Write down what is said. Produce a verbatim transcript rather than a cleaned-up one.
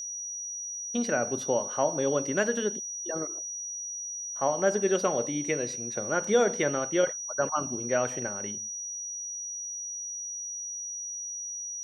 听起来不错，好，没有问题。那这就是第一天了。好，那这个就算我第一天的行程。那第二天呢？第二天我在曼谷应该要去哪里？